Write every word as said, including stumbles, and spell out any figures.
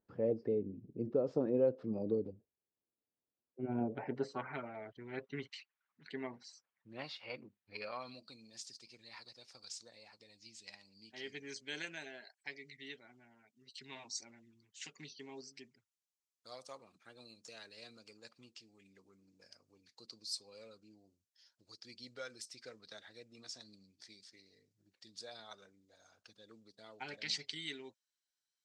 خيال تاني. انت اصلا ايه رايك في الموضوع ده؟ أنا بحب الصراحة روايات ميكي ميكي ماوس. ماشي حلو، هي اه ممكن الناس تفتكر ان هي حاجه تافهه، بس لا هي حاجه لذيذه يعني هي ميكي. بالنسبة لي أنا حاجة كبيرة، أنا ميكي ماوس، أنا من عشاق ميكي ماوس جدا. اه طبعا حاجه ممتعه اللي هي مجلات ميكي وال... وال... والكتب الصغيره دي و... وكنت بجيب بقى الاستيكر بتاع الحاجات دي مثلا في في بتلزقها على الكتالوج بتاعه على والكلام ده. كشاكيل